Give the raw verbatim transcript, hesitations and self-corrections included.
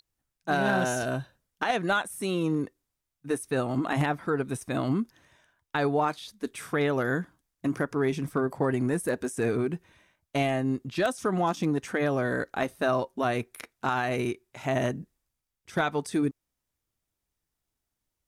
Yes. Uh, I have not seen this film. I have heard of this film. I watched the trailer in preparation for recording this episode. And just from watching the trailer, I felt like I had traveled to a